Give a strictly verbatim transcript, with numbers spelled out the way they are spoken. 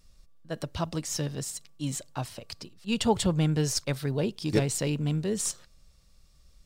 that the public service is effective. You talk to members every week. You yep. go see members.